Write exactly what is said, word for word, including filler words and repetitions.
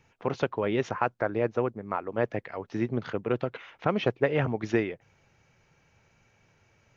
فرصة كويسة حتى اللي هي تزود من معلوماتك أو تزيد من خبرتك، فمش هتلاقيها مجزية.